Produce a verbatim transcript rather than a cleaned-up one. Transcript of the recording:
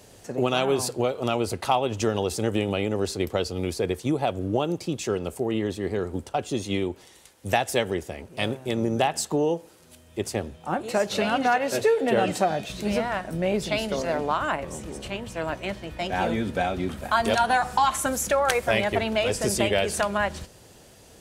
When I was when I was a college journalist interviewing my university president, who said, if you have one teacher in the four years you're here who touches you, that's everything. Yeah. And, and in that school, it's him. I'm He's touched, and I'm not a student, and I'm touched. He's yeah. an amazing Changed story. their lives. He's changed their life. Anthony, thank values, you. Values, values, values. Another yep. awesome story from thank Anthony you. Mason. Nice to see thank you, guys. you so much.